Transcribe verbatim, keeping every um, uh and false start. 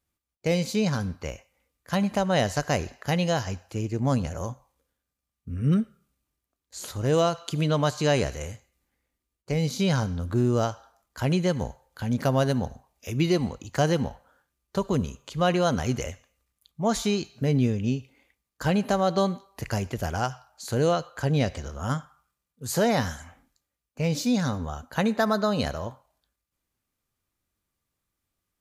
天津飯って、カニ玉やさかいカニが入っているもんやろ。ん？それは君の間違いやで。天津飯の具は、カニでもカニカマでもエビでもイカでも、特に決まりはないで。もしメニューに、カニ玉丼って書いてたら、それはカニやけどな。嘘やん。天津飯はカニ玉丼やろ。